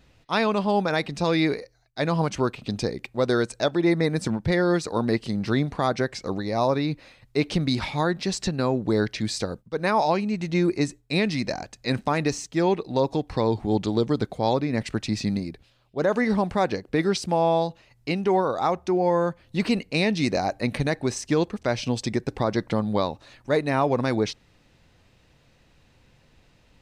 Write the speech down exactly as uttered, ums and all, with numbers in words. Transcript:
I own a home, and I can tell you, I know how much work it can take. Whether it's everyday maintenance and repairs or making dream projects a reality, it can be hard just to know where to start. But now all you need to do is Angie that and find a skilled local pro who will deliver the quality and expertise you need. Whatever your home project, big or small, indoor or outdoor, you can Angie that and connect with skilled professionals to get the project done well. Right now, one of my wish